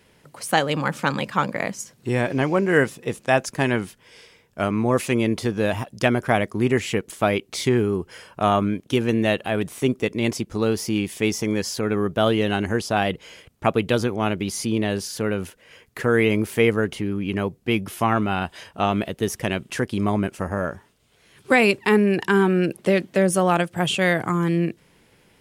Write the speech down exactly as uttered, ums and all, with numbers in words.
slightly more friendly Congress. Yeah, and I wonder if, if that's kind of uh, morphing into the Democratic leadership fight, too, um, given that I would think that Nancy Pelosi, facing this sort of rebellion on her side, probably doesn't want to be seen as sort of currying favor to, you know, big pharma um, at this kind of tricky moment for her. Right. And um, there, there's a lot of pressure on